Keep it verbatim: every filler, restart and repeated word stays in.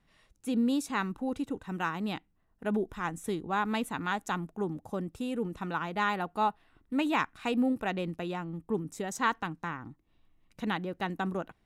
จิมมี่แชมผู้ที่ถูกทำร้ายเนี่ยระบุผ่านสื่อว่าไม่สามารถจำกลุ่มคนที่รุมทำร้ายได้แล้วก็ไม่อยากให้มุ่งประเด็นไปยังกลุ่มเชื้อชาติต่างๆขณะเดียวกันตำรวจ